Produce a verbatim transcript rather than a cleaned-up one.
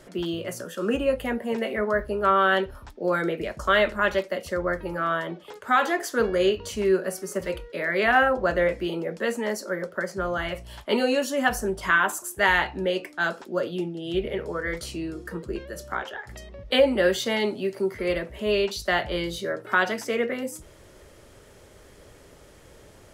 be a social media campaign that you're working on, or maybe a client project that you're working on. Projects relate to a specific area, whether it be in your business or your personal life, and you'll usually have some tasks that make up what you need in order to complete this project. In Notion, you can create a page that is your projects database.